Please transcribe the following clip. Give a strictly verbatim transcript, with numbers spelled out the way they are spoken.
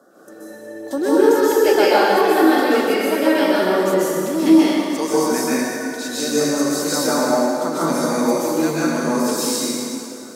このようなすべてが神様によって作られたものですね。そうですね。自然の美しさも神様の作りなものですし、